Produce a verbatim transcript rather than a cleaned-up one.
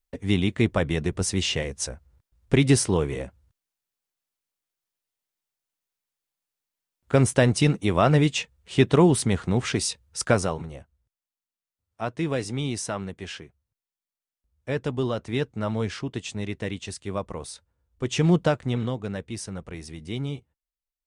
Великой Победы посвящается. Предисловие. Константин Иванович, хитро усмехнувшись, сказал мне: «А ты возьми и сам напиши». Это был ответ на мой шуточный риторический вопрос: почему так немного написано произведений,